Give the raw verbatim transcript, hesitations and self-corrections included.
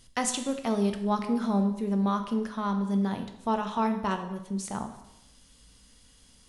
Esterbrook Elliott, walking home through the mocking calm of the night, fought a hard battle with himself.